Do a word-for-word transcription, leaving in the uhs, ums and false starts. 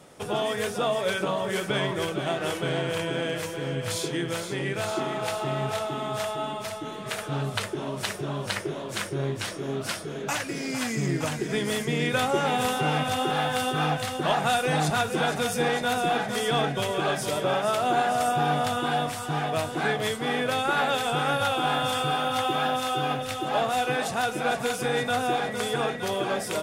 وای زائرای بین الحرمین شیوه میرم علی وقتی میمیرم آخرش حضرت زینب میاد بالا سرم وقتی میمیرم آخرش حضرت زینب میاد بالا سرم